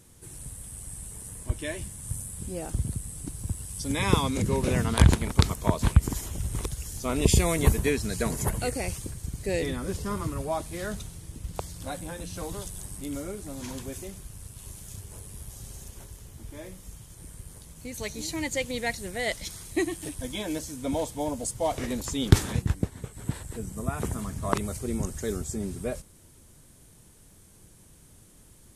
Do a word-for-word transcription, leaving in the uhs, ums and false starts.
Okay? Yeah. So now I'm going to go over there and I'm actually going to put my paws on you. So I'm just showing you the do's and the don'ts right here. Okay, good. Okay, now this time I'm going to walk here, right behind his shoulder. He moves, I'm going to move with him. Okay? He's like, he's trying to take me back to the vet. Again, this is the most vulnerable spot you're going to see him, right? Because the last time I caught him, I put him on a trailer and sent him to the vet.